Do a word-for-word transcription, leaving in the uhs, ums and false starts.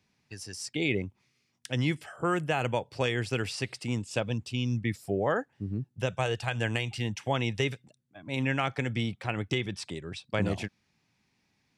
is his skating. And you've heard that about players that are sixteen, seventeen before, mm-hmm. that by the time they're nineteen and twenty, they've, I mean, they're not going to be Connor McDavid skaters by no. nature.